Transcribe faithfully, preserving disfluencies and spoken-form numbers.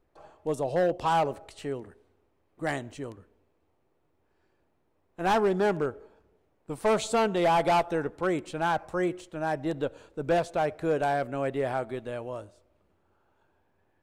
was a whole pile of children, grandchildren. And I remember the first Sunday I got there to preach, and I preached and I did the, the best I could. I have no idea how good that was.